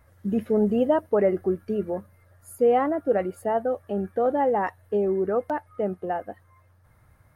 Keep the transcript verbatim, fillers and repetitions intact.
Difundida por el cultivo, se ha naturalizado en toda la Europa templada.